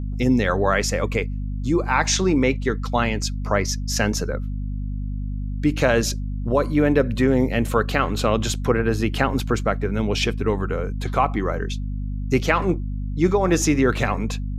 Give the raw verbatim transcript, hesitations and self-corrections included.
in there where I say, okay, you actually make your clients price sensitive. Because what you end up doing, and for accountants, I'll just put it as the accountant's perspective, and then we'll shift it over to, to copywriters. The accountant, you go in to see your accountant,